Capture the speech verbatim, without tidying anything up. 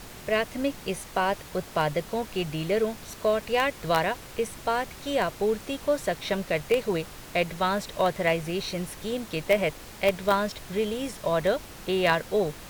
प्राथमिक इस्पात उत्पादकों के डीलरों स्कॉटयार्ड द्वारा इस्पात की आपूर्ति को सक्षम करते हुए एडवांस्ड ऑथराइजेशन स्कीम के तहत advanced release order A R O